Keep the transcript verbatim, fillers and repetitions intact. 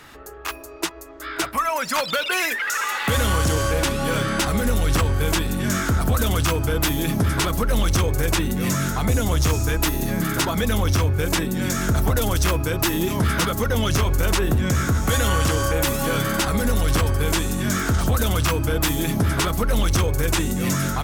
I put on with your baby. Put on with your baby, yeah. I'm in on with your baby. I put on with your baby. I put on with your baby. I'm in on with your baby. I'm in on with your baby. I put on with your baby. I put on with your baby. Put on with your baby, yeah. I'm in on with your baby. I put on with your baby. I put on with your baby.